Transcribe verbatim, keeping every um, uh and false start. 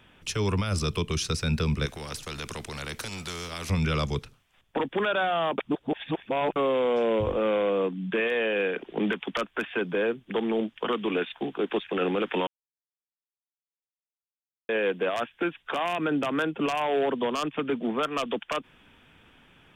Ce urmează totuși să se întâmple cu astfel de propunere? Când ajunge la vot? Propunerea de un deputat P S D, domnul Rădulescu, că îi pot spune numele până la de astăzi, ca amendament la o ordonanță de guvern adoptat